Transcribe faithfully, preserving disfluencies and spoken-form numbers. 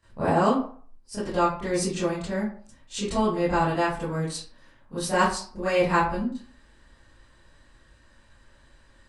"Well," said the doctor as he joined her. "She told me about it afterwards. Was that the way it happened?"